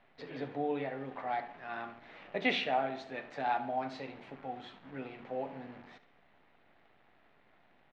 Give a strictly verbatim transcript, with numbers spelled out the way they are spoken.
He's a ball, he had a real crack. Um, it just shows that uh, mindset in football is really important. And